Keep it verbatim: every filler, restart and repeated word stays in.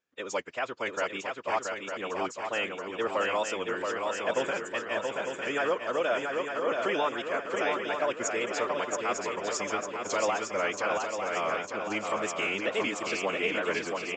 It was like the Cavs were playing crappy, the Cavs were playing crappy, you know, were really playing, they were firing on all cylinders, and both ends, and both ends. I mean, I wrote, I wrote a, I wrote a pretty long recap, because I, I felt like this game was sort of like the microcosm of the whole season, and so I had a lot that I, I believed from this game, that maybe it's just one game, I read it as one game.